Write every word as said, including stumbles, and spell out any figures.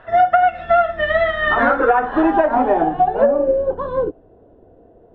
আমরা তো রাজপুরী চাইছিলেন।